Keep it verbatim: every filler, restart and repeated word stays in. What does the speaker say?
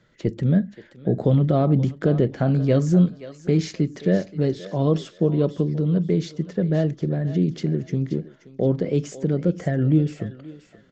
tüketimi. O konuda abi dikkat et. Hani yazın beş litre ve ağır spor yapıldığında beş litre belki bence içilir. Çünkü orada ekstra da terliyorsun.